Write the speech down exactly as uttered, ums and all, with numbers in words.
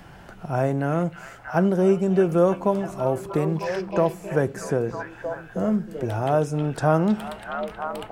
eine anregende Wirkung auf den Stoffwechsel. Blasentang